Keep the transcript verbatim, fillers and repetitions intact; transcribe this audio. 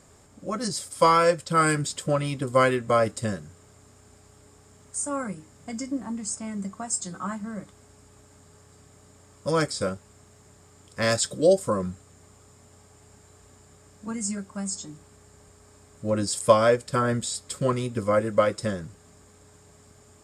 What is five times twenty divided by ten? Sorry, I didn't understand the question I heard. Alexa, ask Wolfram. What is your question? What is five times twenty divided by ten?